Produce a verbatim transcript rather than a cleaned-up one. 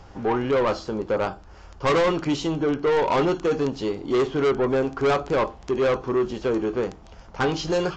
몰려왔음이더라. 더러운 귀신들도 어느 때든지 예수를 보면 그 앞에 엎드려 부르짖어 이르되 당신은